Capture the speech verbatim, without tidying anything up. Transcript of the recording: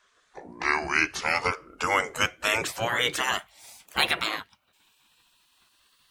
Do each other, doing good things for each other. Think about